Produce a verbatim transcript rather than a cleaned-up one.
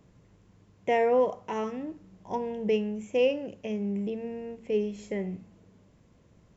Darrell Ang Ong Beng Seng and Lim Fei Shen